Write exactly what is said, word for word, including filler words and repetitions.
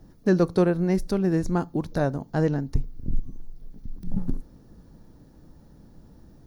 del doctor Ernesto Ledesma Hurtado. Adelante.